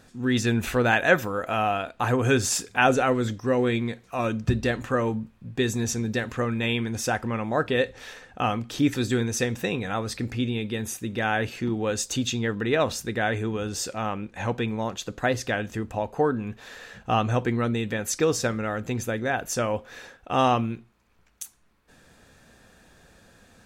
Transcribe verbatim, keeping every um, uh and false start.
reason for that ever. Uh, I was, as I was growing uh, the DentPro business and the DentPro name in the Sacramento market, um, Keith was doing the same thing. And I was competing against the guy who was teaching everybody else, the guy who was um, helping launch the price guide through Paul Corden, um, helping run the advanced skills seminar and things like that. So, um,